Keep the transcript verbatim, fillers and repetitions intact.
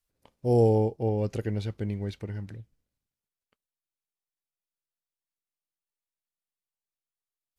O, o otra que no sea Pennywise, por ejemplo.